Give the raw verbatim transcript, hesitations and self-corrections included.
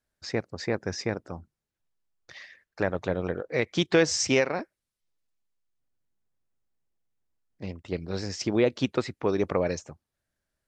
Cierto, cierto, es cierto. Claro, claro, claro. Eh, Quito es sierra. Entiendo. Entonces, si voy a Quito, sí podría probar esto.